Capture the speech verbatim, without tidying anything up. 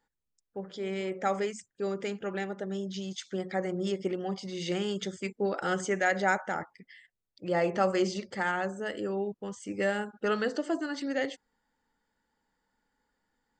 Porque talvez eu tenha problema também de ir, tipo, em academia, aquele monte de gente, eu fico, a ansiedade ataca. E aí, talvez de casa eu consiga, pelo menos estou fazendo atividade.